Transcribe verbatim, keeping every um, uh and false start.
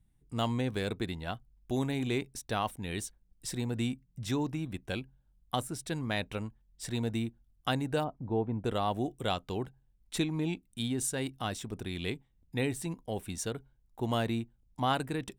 നമ്മെ വേർപിരിഞ്ഞ പൂനെയിലെ staff nurse Shrimati ജ്യോതി Vithal, assistant matron Shrimati Anitha Govind Rao Rathore, Jhilmil ESI ആശുപത്രിയിലെ നഴ്സിംഗ് ഓഫീസർ കുമാരി മാർഗരറ്റ്